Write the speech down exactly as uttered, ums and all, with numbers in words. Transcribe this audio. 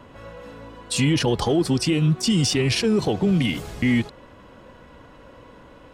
举手投足间尽显深厚功力与